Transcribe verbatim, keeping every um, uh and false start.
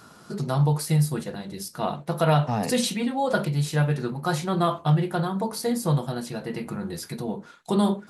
ちょっと南北戦争じゃないですか。だから、普通にはい。シビルウォーだけで調べると、昔のなアメリカ南北戦争の話が出てくるんですけど、この